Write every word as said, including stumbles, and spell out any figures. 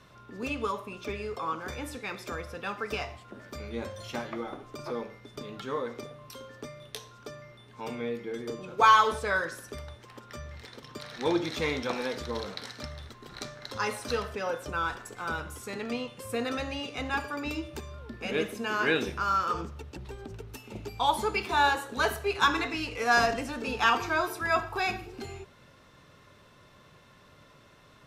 we will feature you on our Instagram story, so don't forget. Yeah, shout you out. So enjoy. Homemade dirty old chocolate. Wowzers. What would you change on the next go around? I still feel it's not um, cinnamon cinnamony enough for me, and really? It's not. Really? Um, also because let's be. I'm gonna be. Uh, these are the outros real quick.